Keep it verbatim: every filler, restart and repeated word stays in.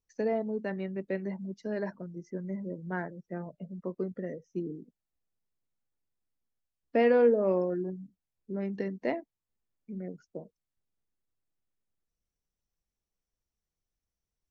Esto de muy también depende mucho de las condiciones del mar, o sea, es un poco impredecible. Pero lo, lo, lo intenté y me gustó.